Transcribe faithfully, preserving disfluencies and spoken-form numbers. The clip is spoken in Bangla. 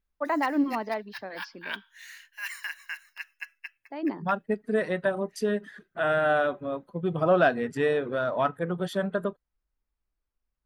ওটা দারুণ মজার বিষয় ছিল, তাই না? আমার ক্ষেত্রে এটা হচ্ছে আহ খুবই ভালো লাগে যে অর্ক এডুকেশনটা তো